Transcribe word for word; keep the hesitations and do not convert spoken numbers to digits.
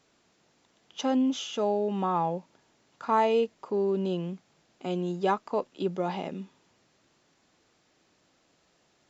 Chen Show Mao, Kai Kuning and Yaacob Ibrahim